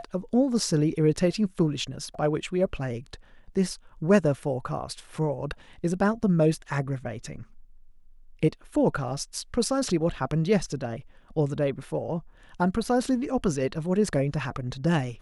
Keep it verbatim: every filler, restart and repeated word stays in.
of all the silly, irritating foolishness by which we are plagued, this weather forecast fraud is about the most aggravating. It forecasts precisely what happened yesterday, or the day before, and precisely the opposite of what is going to happen today.